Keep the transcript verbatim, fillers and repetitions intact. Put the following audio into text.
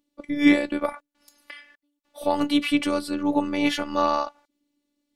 约，对吧？皇帝批折子如果没什么